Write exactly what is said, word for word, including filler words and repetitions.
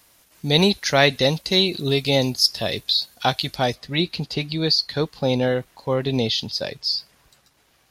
Many tridentate ligand types occupy three contiguous coplanar coordination sites.